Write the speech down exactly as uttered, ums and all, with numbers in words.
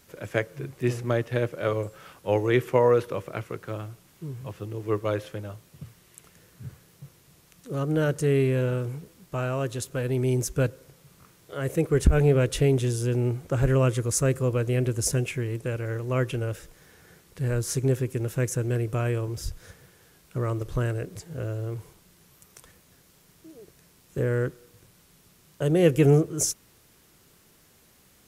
affected. This yeah. might have our, our rainforest of Africa, mm-hmm. of the Nobel Prize winner. Well, I'm not a uh, biologist by any means, but I think we're talking about changes in the hydrological cycle by the end of the century that are large enough to have significant effects on many biomes around the planet. Uh, there, I may have given